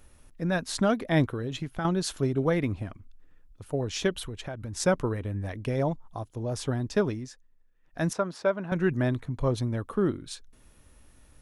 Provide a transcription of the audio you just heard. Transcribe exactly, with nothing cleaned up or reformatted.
In that snug anchorage he found his fleet awaiting him, the four ships which had been separated in that gale off the Lesser Antilles, and some seven hundred men composing their crews.